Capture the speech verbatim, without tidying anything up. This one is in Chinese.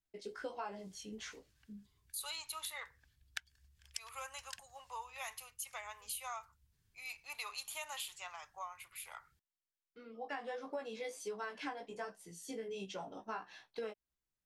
就刻画的很清楚。嗯，所以就是比如说那个故宫博物院，就基本上你需要预预留一天的时间来逛，是不是？嗯，我感觉如果你是喜欢看的比较仔细的那种的话，对，